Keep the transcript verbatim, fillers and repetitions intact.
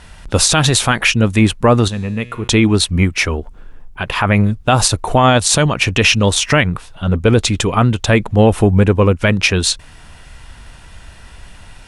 The satisfaction of these brothers in iniquity was mutual, at having thus acquired so much additional strength and ability to undertake more formidable adventures.